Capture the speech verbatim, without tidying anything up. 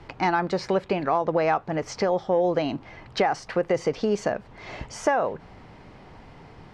and I'm just lifting it all the way up, and it's still holding just with this adhesive. So